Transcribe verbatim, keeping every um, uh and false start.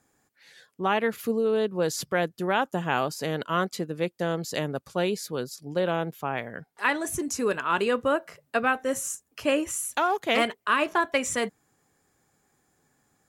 Lighter fluid was spread throughout the house and onto the victims, and the place was lit on fire. I listened to an audiobook about this case. Oh, okay. And I thought they said